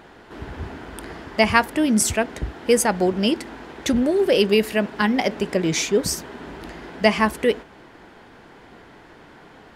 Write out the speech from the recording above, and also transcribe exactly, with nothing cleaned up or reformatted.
They have to instruct his subordinate to move away from unethical issues. They have to